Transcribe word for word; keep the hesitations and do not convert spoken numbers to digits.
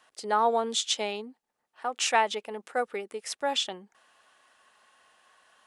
to gnaw one's chain. How tragic and appropriate the expression.